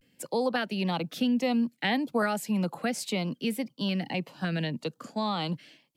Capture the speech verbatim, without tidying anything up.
It's all about the United Kingdom, and we're asking the question, is it in a permanent decline?